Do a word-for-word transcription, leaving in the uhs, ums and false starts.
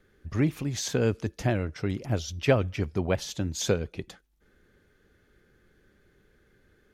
Briefly served the territory as judge of the Western Circuit.